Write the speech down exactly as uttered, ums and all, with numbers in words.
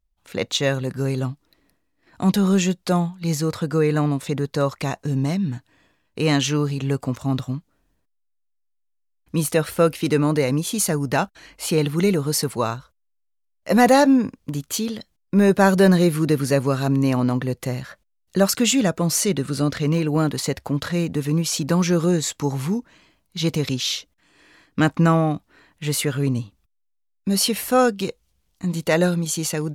Fletcher le goéland. En te rejetant, les autres goélands n'ont fait de tort qu'à eux-mêmes, et un jour ils le comprendront. Mister Fogg fit demander à Missis Aouda si elle voulait le recevoir. « Madame, dit-il, me pardonnerez-vous de vous avoir amenée en Angleterre? Lorsque j'eus la pensée de vous entraîner loin de cette contrée devenue si dangereuse pour vous, j'étais riche. Maintenant, je suis ruiné. » « Monsieur Fogg, dit alors Missis Aouda,